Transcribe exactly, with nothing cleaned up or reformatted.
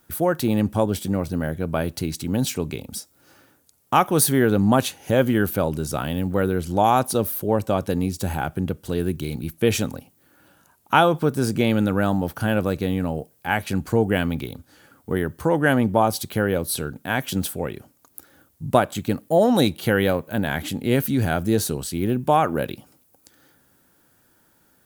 fourteen and published in North America by Tasty Minstrel Games. Aquasphere is a much heavier felt design and where there's lots of forethought that needs to happen to play the game efficiently. I would put this game in the realm of kind of like a, you know, action programming game, where you're programming bots to carry out certain actions for you. But you can only carry out an action if you have the associated bot ready.